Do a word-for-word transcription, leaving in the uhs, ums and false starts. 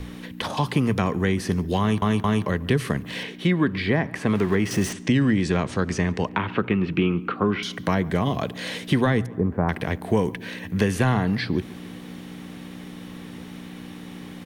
talking about race and why why are different. He rejects some of the racist theories about, for example, Africans being cursed by God. He writes, in fact, I quote, the Zanj,